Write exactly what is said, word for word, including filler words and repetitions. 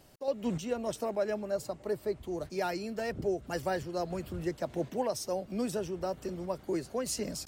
Todo dia nós trabalhamos nessa prefeitura e ainda é pouco, mas vai ajudar muito no dia que a população nos ajudar tendo uma coisa, consciência.